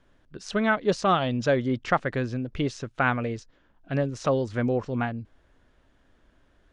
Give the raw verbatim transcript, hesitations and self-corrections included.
But swing out your signs, O ye traffickers in the peace of families, and in the souls of immortal men.